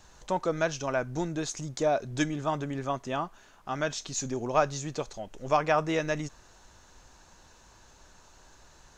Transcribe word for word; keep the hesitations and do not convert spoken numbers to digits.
tant comme match dans la Bundesliga deux mille vingt deux mille vingt et un, un match qui se déroulera à dix-huit heures trente. On va regarder et analyser